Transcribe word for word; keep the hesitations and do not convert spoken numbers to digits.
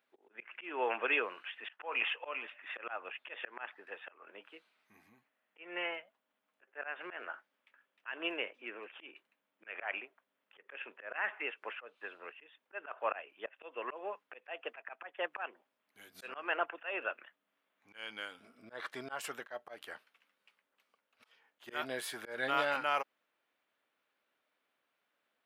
δικτύου ομβρίων στις πόλεις όλης της Ελλάδος και σε εμάς στη Θεσσαλονίκη mm-hmm. είναι τερασμένα. Αν είναι η βροχή μεγάλη και πέσουν τεράστιες ποσότητες βροχής, δεν τα χωράει. Γι' αυτό το λόγο πετάει και τα καπάκια επάνω. Έτσι. Φαινόμενα που τα είδαμε. Ναι, ναι. Να εκτινάσσονται καπάκια. Και να, είναι σιδερένια... Να, να...